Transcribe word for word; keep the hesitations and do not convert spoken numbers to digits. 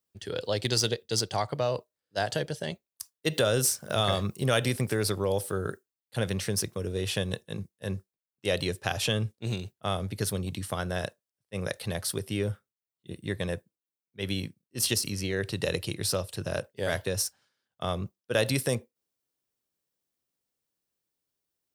to it? Like, does it, does it talk about that type of thing? It does. Okay. Um, you know, I do think there's a role for kind of intrinsic motivation and, and the idea of passion. Mm-hmm. Um, because when you do find that thing that connects with you, you're going to, maybe it's just easier to dedicate yourself to that yeah. practice. Um, but I do think